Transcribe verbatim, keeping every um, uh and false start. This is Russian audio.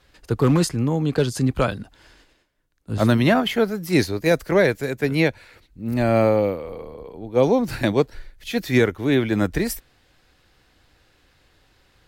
с такой мыслью, но, мне кажется, неправильно. Есть... А на меня вообще это действует. Вот я открываю, это, это не э, уголовное. Вот в четверг выявлено триста